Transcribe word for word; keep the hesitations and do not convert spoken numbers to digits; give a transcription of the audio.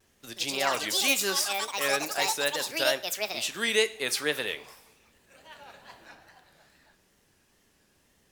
The Genealogy of Jesus, and I said at the time, you should read it, it's riveting.